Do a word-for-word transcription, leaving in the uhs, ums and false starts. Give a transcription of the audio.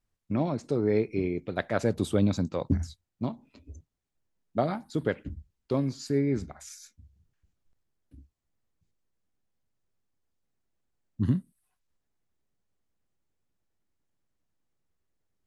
¿no? Esto de eh, pues, la casa de tus sueños en todo caso, ¿no? Va, va, súper. Entonces vas. Ujú.